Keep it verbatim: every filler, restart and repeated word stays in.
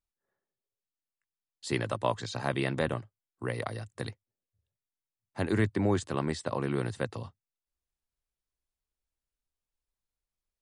Siinä tapauksessa häviän vedon, Ray ajatteli. Hän yritti muistella, mistä oli lyönyt vetoa.